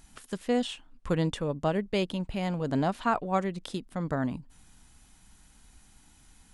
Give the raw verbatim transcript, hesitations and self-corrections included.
The fish, put into a buttered baking pan with enough hot water to keep from burning.